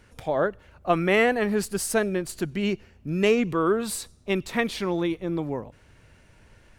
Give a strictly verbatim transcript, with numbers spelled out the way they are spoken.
part, a man and his descendants to be neighbors intentionally in the world.